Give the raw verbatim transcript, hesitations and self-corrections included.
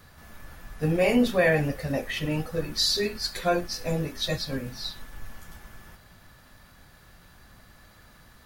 The menswear in the collection includes suits, coats and accessories.